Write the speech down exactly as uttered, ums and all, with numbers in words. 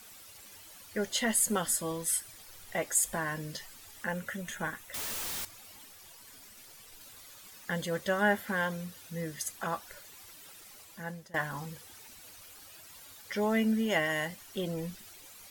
Your chest muscles expand and contract, and your diaphragm moves up and down, drawing the air in